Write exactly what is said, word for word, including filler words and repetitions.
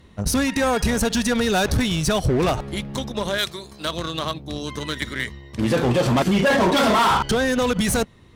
所以第二天才直接没来退隐江湖了。一刻も早くナゴルの犯行を止めてくれ。你在狗叫什么？你在狗叫什么？转眼到了比赛。